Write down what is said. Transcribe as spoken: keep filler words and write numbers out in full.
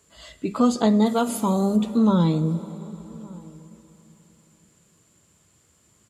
because I never found mine.